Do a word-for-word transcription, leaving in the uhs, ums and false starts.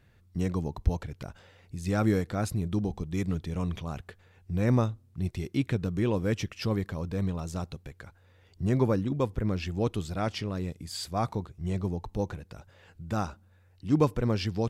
njegovog pokreta, izjavio je kasnije duboko dirnuti Ron Clark. Nema, niti je ikada bilo većeg čovjeka od Emila Zatopeka. Njegova ljubav prema životu zračila je iz svakog njegovog pokreta. Da, ljubav prema životu